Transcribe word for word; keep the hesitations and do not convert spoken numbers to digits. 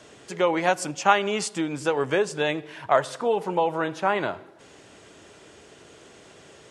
ago, we had some Chinese students that were visiting our school from over in China.